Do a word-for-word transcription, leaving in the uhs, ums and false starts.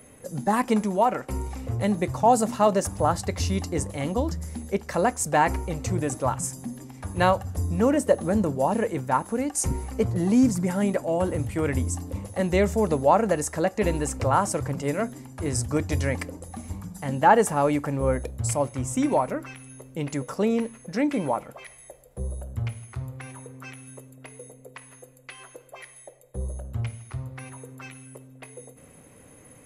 back into water. And because of how this plastic sheet is angled, it collects back into this glass. Now, notice that when the water evaporates, it leaves behind all impurities, and therefore the water that is collected in this glass or container is good to drink. And that is how you convert salty seawater into clean drinking water.